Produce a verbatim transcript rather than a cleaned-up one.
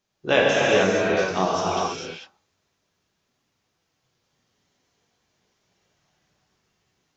That's the honest answer.